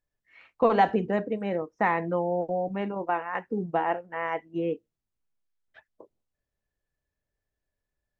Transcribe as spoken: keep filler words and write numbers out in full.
Con la pinto de primero, o sea, no me lo van a tumbar nadie.